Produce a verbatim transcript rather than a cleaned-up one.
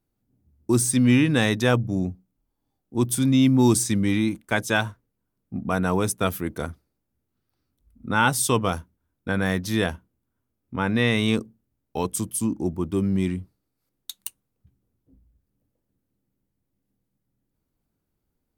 Osimiri Niger bụ otu n'ime osimiri kacha mkpa na West Africa, na-asọba na Nigeria ma na-enye ọtụtụ obodo mmiri.